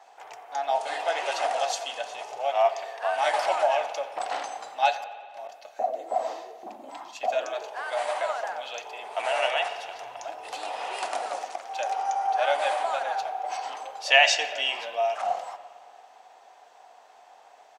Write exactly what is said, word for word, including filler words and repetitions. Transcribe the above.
Ah no, per il pari facciamo la sfida, sei fuori. Ah, Marco morto. Marco morto. Citare un altro programma che era famoso ai tempi. A me non è mai piaciuto. Non è mai piaciuto. Cioè, c'era una puntata che c'è un po' schifo. Se esce il Pix, guarda.